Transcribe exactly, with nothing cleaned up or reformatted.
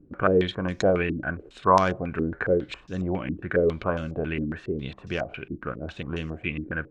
a player who's going to go in and thrive under a coach, then you want him to go and play under Liam Raffinia, to be absolutely blunt. I think Liam Raffinia is going to